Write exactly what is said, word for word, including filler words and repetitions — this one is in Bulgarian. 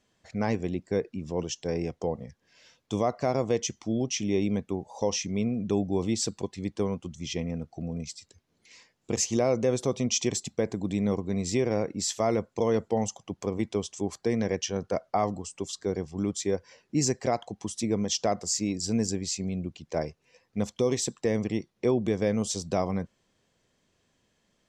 най-велика и водеща е Япония. Това кара вече получилия името Хо Ши Мин да оглави съпротивителното движение на комунистите. През хиляда деветстотин четиридесет и пета година организира и сваля прояпонското правителство в тъй наречената Августовска революция и за кратко постига мечтата си за независим Индокитай. На втори септември е обявено създаването